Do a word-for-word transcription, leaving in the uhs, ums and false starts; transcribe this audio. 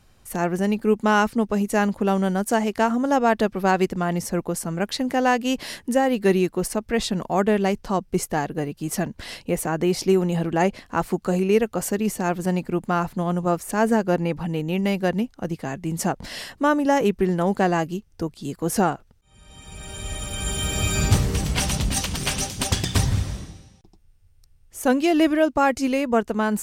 सार्वजनिक रूपमा आफ्नो पहिचान खुलाउन नचाहेका हमलाबाट प्रभावित मानिसहरूको संरक्षणका लागि जारी गरिएको सप्रेसन अर्डरलाई थप विस्तार गरेकी छन्। यस आदेशले उनीहरूलाई आफू कहिले र कसरी सार्वजनिक रूपमा आफ्नो अनुभव साझा गर्ने भन्ने निर्णय गर्ने अधिकार दिन्छ। मामिला अप्रिल नौका लागि तोकिएको छ। संघीय लिबरल पार्टीले वर्तमान